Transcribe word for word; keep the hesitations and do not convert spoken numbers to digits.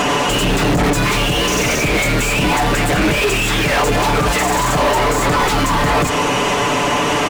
Happened to me, you won't know.